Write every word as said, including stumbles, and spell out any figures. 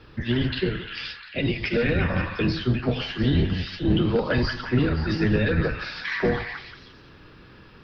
Elle est claire, elle se poursuit. Nous devons instruire ces élèves pour